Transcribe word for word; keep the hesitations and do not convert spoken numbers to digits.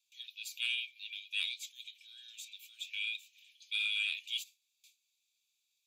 part of this game. You know, they outscored the Warriors in the first half. Uh, just